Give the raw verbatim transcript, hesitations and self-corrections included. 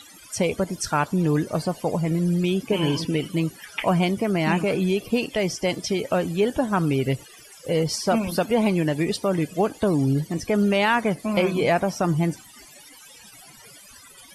taber de tretten nul, og så får han en mega nedsmeltning, og han kan mærke, at I ikke helt er i stand til at hjælpe ham med det. Øh, så, mm. så bliver han jo nervøs for at løbe rundt derude. Han skal mærke, mm. at I er der som hans